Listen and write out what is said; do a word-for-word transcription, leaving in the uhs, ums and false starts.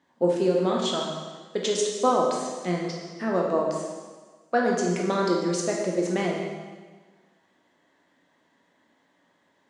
or Field Marshal, but just Bobs and our Bobs. Wellington commanded the respect of his men.